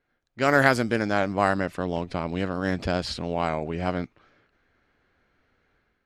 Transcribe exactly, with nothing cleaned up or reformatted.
Gunner hasn't been in that environment for a long time. We haven't ran tests in a while. We haven't